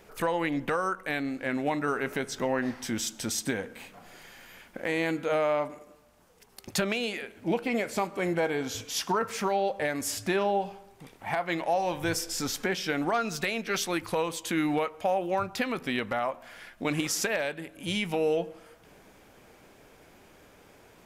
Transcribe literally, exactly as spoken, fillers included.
throwing dirt and, and wonder if it's going to, to stick. And uh, to me, looking at something that is scriptural and still having all of this suspicion runs dangerously close to what Paul warned Timothy about when he said, evil